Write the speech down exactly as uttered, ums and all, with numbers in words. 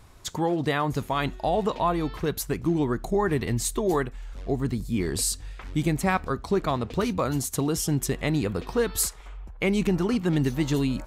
Scroll down to find all the audio clips that Google recorded and stored over the years. You can tap or click on the play buttons to listen to any of the clips, and you can delete them individually